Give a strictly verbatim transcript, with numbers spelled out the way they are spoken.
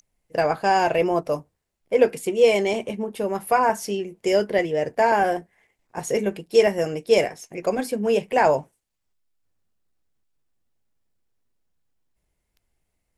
trabajar remoto. Es lo que se viene, es mucho más fácil, te da otra libertad, haces lo que quieras de donde quieras. El comercio es muy esclavo.